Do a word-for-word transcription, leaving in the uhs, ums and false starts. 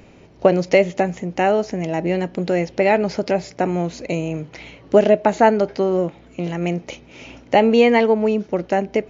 Cuando ustedes están sentados en el avión a punto de despegar, nosotras estamos eh, pues repasando todo en la mente. También algo muy importante